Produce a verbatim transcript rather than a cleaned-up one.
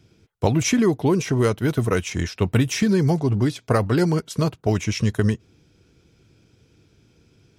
Получили уклончивые ответы врачей, что причиной могут быть проблемы с надпочечниками